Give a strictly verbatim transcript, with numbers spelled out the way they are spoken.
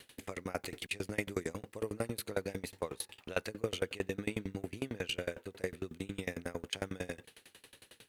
informatyki się znajdują w porównaniu z kolegami z Polski. Dlatego, że kiedy my im mówimy, że tutaj w Lublinie nauczamy